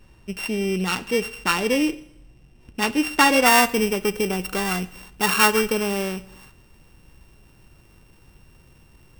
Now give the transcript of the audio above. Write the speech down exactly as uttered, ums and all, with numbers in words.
to not just fight it, not just fight it off and get it to like go on, but how we're gonna